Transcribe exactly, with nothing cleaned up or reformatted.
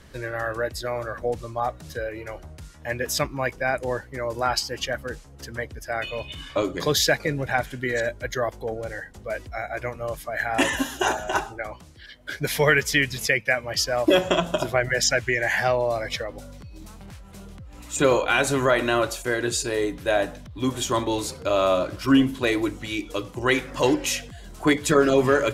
in our red zone or hold them up to, you know, end it, something like that, or, you know, a last-ditch effort to make the tackle. Okay. Close second would have to be a, a drop goal winner, but I, I don't know if I have, uh, you know, the fortitude to take that myself. If I miss, I'd be in a hell of a lot of trouble. So as of right now, it's fair to say that Lucas Rumble's uh, dream play would be a great poach, quick turnover, a